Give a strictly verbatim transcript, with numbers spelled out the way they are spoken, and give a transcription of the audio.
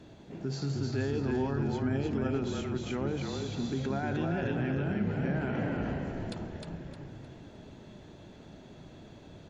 This is the day the Lord has made. Let us rejoice and be glad in it. Amen. Yeah.